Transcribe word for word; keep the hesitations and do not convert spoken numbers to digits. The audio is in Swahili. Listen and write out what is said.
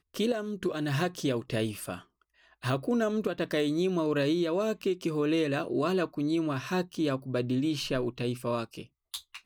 Kila mtu ana haki ya utaifa. Hakuna mtu atakayenyimwa uraia wake kiholela wala kunyimwa haki ya kubadilisha utaifa wake.